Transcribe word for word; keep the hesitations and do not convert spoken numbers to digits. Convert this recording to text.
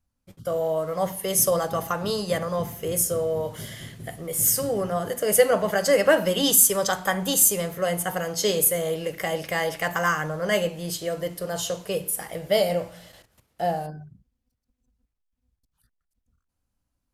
detto, non ho offeso la tua famiglia, non ho offeso eh, nessuno. Ho detto che sembra un po' francese, che poi è verissimo, c'ha tantissima influenza francese il, ca- il ca- il catalano. Non è che dici ho detto una sciocchezza, è vero. Eh,